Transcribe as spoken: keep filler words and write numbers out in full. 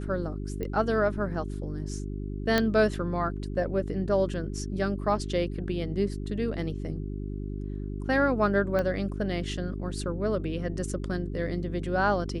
of her looks, the other of her healthfulness. Then both remarked that with indulgence, young Crossjay could be induced to do anything. Clara wondered whether inclination or Sir Willoughby had disciplined their individuality